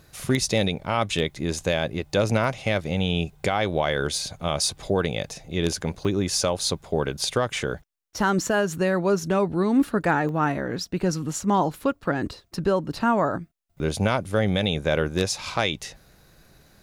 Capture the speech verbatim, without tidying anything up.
freestanding object is that it does not have any guy wires uh, supporting it. It is a completely self-supported structure. Tom says there was no room for guy wires because of the small footprint to build the tower. There's not very many that are this height